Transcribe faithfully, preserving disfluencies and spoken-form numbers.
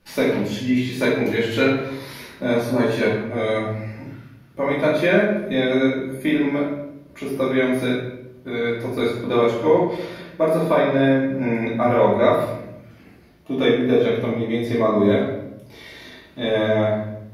sekund, trzydzieści sekund jeszcze. Słuchajcie, pamiętacie film przedstawiający to, co jest w pudełeczku? Bardzo fajny areograf. Tutaj widać, jak to mniej więcej maluje.